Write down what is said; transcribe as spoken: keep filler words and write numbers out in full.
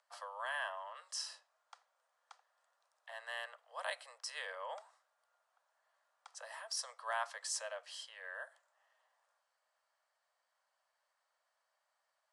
around, and then what I can do is I have some graphics set up here.